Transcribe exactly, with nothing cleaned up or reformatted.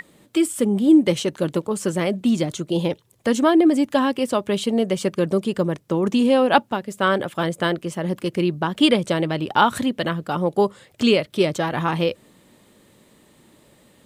तीस संगीन दहशतगर्दों को सजाएं दी जा चुकी हैं। तर्जुमान ने मजीद कहा कि इस ऑपरेशन ने दहशतगर्दों की कमर तोड़ दी है और अब पाकिस्तान अफगानिस्तान की सरहद के करीब बाकी रह जाने वाली आखिरी पनाहगाहों को क्लियर किया जा रहा है।